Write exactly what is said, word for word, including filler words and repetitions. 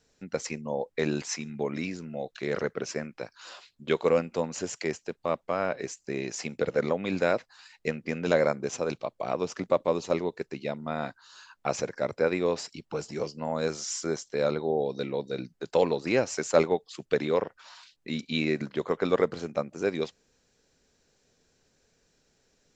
sino el simbolismo que representa. Yo creo entonces que este papa, este, sin perder la humildad, entiende la grandeza del papado. Es que el papado es algo que te llama a acercarte a Dios, y pues Dios no es este, algo de, lo, de, de todos los días, es algo superior, y, y yo creo que los representantes de Dios